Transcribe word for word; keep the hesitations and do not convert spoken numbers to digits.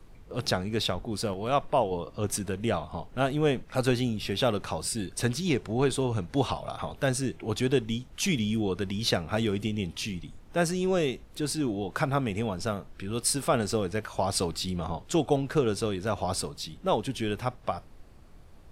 我讲一个小故事，我要爆我儿子的料哈。那因为他最近学校的考试成绩也不会说很不好啦哈，但是我觉得离距离我的理想还有一点点距离。但是因为就是我看他每天晚上比如说吃饭的时候也在滑手机嘛齁，做功课的时候也在滑手机，那我就觉得他把